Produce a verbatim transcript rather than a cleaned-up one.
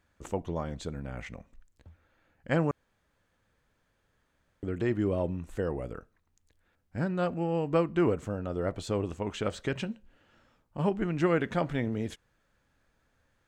Folk Alliance International. And with their debut album, Fairweather. And that will about do it for another episode of the Folk Chef's Kitchen. I hope you've enjoyed accompanying me